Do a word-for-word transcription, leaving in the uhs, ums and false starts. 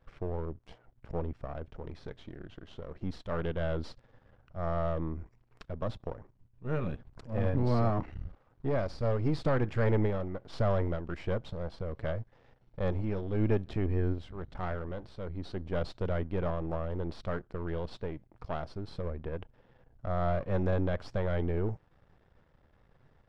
for twenty-five, twenty-six years or so. He started as um, a busboy. Really? And wow. So, yeah, so he started training me on selling memberships, and I said, okay. And he alluded to his retirement, so he suggested I get online and start the real estate classes, so I did. Uh, and then next thing I knew,